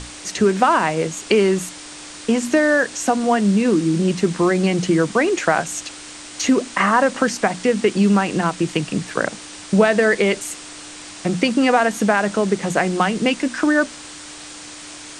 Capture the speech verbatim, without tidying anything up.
to advise is, is there someone new you need to bring into your brain trust to add a perspective that you might not be thinking through? Whether it's, I'm thinking about a sabbatical because I might make a career